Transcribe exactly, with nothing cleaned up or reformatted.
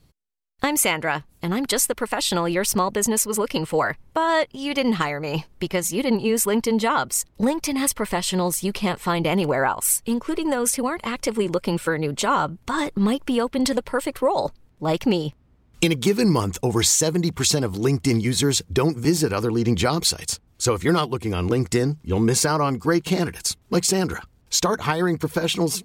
I'm Sandra, and I'm just the professional your small business was looking for. But you didn't hire me because you didn't use LinkedIn Jobs. LinkedIn has professionals you can't find anywhere else, including those who aren't actively looking for a new job, but might be open to the perfect role, like me. In a given month, over seventy percent of LinkedIn users don't visit other leading job sites. So if you're not looking on LinkedIn, you'll miss out on great candidates, like Sandra. Start hiring professionals